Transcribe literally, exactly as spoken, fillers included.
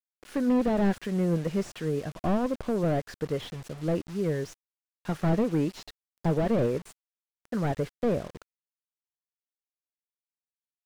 for me that afternoon the history of all the polar expeditions of late years, how far they reached, by what aids, and why they failed.